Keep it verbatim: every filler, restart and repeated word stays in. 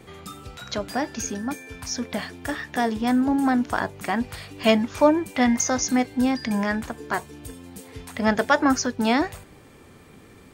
Coba disimak, sudahkah kalian memanfaatkan handphone dan sosmednya dengan tepat? Dengan tepat maksudnya